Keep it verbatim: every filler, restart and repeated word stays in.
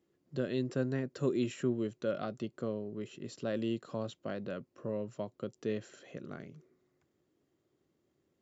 the Internet took issue with the article which is likely caused by the provocative headline